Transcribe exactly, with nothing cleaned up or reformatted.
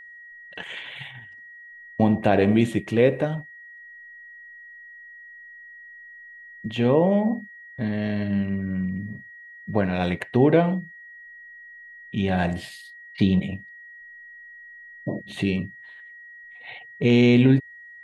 Montar en bicicleta. Yo, em, bueno, la lectura y al cine. Sí. El